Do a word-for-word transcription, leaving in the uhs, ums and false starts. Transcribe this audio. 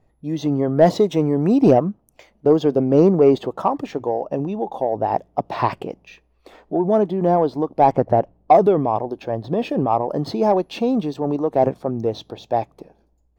using your message and your medium. Those are the main ways to accomplish a goal, and we will call that a package. What we want to do now is look back at that other model, the transmission model, and see how it changes when we look at it from this perspective.